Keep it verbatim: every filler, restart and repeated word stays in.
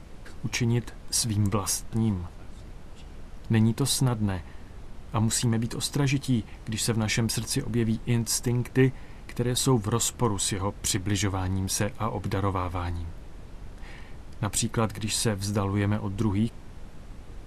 učinit svým vlastním. Není to snadné a musíme být ostražití, když se v našem srdci objeví instinkty, které jsou v rozporu s jeho přibližováním se a obdarováváním. Například, když se vzdalujeme od druhých,